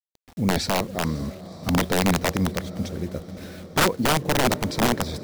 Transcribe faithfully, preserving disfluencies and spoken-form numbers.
un ésser amb, amb molta dignitat i molta responsabilitat. Però hi ha un corrent de pensament que s'està